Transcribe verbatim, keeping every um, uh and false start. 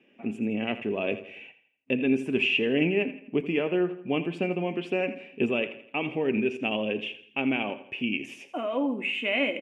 happens in the afterlife. And then instead of sharing it with the other one percent of the one percent, is like, I'm hoarding this knowledge. I'm out. Peace. Oh, shit.